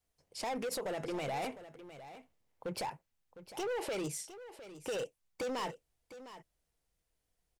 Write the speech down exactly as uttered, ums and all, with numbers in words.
Ya empiezo con la primera, ¿eh? Escuchá. ¿Qué preferís? ¿Qué? ¿Te mate?